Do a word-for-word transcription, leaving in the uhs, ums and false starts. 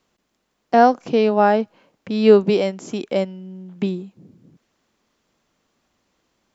L K Y P U B and C N B